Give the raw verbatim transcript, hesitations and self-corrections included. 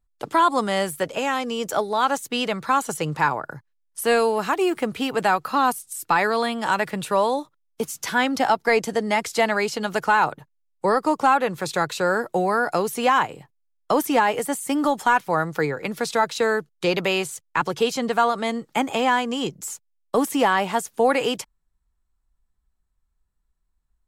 The problem is that A I needs a lot of speed and processing power. So how do you compete without costs spiraling out of control? It's time to upgrade to the next generation of the cloud, Oracle Cloud Infrastructure, or O C I. O C I is a single platform for your infrastructure, database, application development, and A I needs. O C I has four to eight